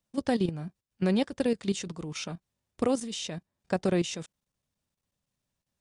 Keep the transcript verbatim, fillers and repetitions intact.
Луталина, но некоторые кличут груша. Прозвище, которое еще в